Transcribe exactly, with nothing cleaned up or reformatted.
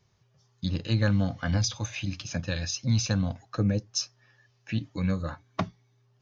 Il est également un astrophile qui s'intéresse initialement aux comètes, puis aux novas.